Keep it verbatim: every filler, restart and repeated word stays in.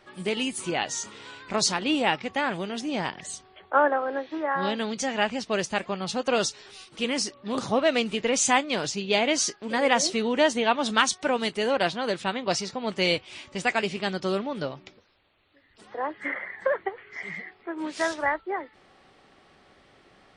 Delicias. Rosalía, ¿qué tal? Buenos días. Hola, buenos días. Bueno, muchas gracias por estar con nosotros. Tienes muy joven, veintitrés años, y ya eres una ¿Sí? de las figuras, digamos, más prometedoras, ¿no?, del flamenco. Así es como te, te está calificando todo el mundo. Ostras. Pues muchas gracias.